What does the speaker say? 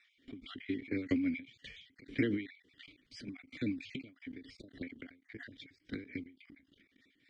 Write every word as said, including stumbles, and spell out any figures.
Bagi Romanes, trebuie să marcăm și la mai des salariile acestă eveniment.